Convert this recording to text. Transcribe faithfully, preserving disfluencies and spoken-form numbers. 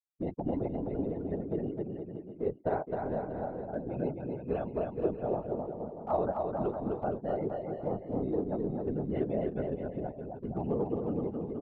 Está, gran, gran, gran trabajo. Ahora, ahora, lo que falta es